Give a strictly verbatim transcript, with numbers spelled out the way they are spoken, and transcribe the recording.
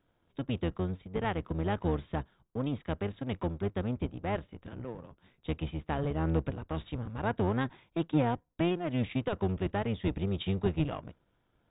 Stupito è considerare come la corsa unisca persone completamente diverse tra loro. C'è chi si sta allenando per la prossima maratona e chi è appena riuscito a completare i suoi primi cinque chilometri.